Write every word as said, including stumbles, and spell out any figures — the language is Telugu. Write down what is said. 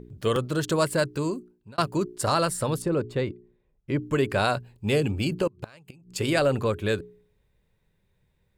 దురదృష్టవశాత్తు నాకు చాలా సమస్యలొచ్చాయి, ఇప్పుడిక నేను మీతో బ్యాంకింగ్ చెయ్యాలనుకోవట్లేదు.